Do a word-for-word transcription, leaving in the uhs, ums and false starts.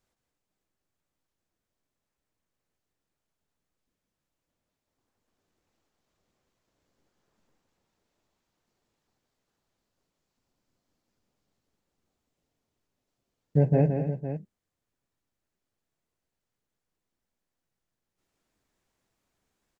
嗯哼，嗯哼，